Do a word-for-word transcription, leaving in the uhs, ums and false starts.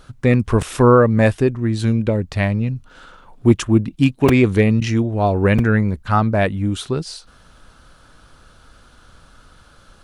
then prefer a method, resumed D'Artagnan, which would equally avenge you while rendering the combat useless?